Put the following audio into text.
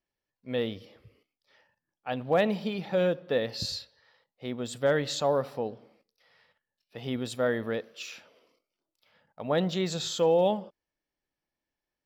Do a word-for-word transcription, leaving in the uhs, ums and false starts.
me. And when he heard this, he was very sorrowful, for he was very rich. And when Jesus saw